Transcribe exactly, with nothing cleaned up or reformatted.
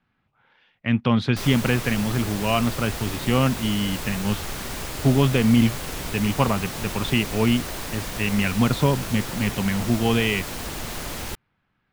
Entonces siempre tenemos el jugo a nuestra disposición y tenemos jugos de mil, de mil formas. De, de por sí, hoy este, mi almuerzo me, me tomé un jugo de